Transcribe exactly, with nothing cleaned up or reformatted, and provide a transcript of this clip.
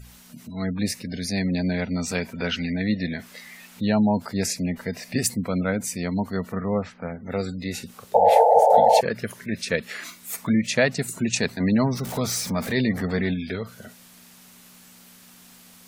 Мои близкие друзья меня, наверное, за это даже ненавидели. Я мог, если мне какая-то песня понравится, я мог ее просто раз в десять потом еще включать и включать. Включать и включать. На меня уже косо смотрели и говорили: Леха,